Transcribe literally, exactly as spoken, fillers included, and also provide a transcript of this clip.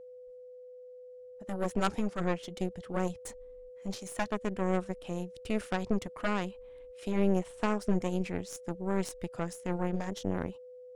But there was nothing for her to do but wait, and she sat at the door of the cave, too frightened to cry, fearing a thousand dangers, the worse because they were imaginary.